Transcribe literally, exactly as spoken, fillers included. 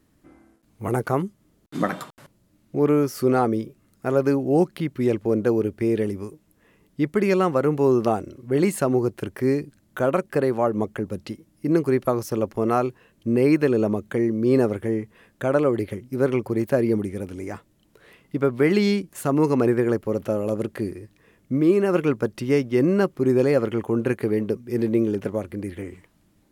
வணக்கம். வணக்கம். ஒரு சுனாமி அல்லது ஓக்கி புயல் போன்ற ஒரு பேரழிவு இப்படியெல்லாம் வரும்போது தான் வெளி சமூகத்திற்கு கடற்கரை வாழ் மக்கள் பற்றி, இன்னும் குறிப்பாக சொல்லப்போனால் நெய்தல் நில மக்கள், மீனவர்கள், கடலோடிகள் இவர்கள் குறித்து அறிய முடிகிறது இல்லையா? இப்போ வெளி சமூக மனிதர்களை பொறுத்த அளவிற்கு மீனவர்கள் பற்றிய என்ன புரிதலை அவர்கள் கொண்டிருக்க வேண்டும் என்று நீங்கள் எதிர்பார்க்கின்றீர்கள்?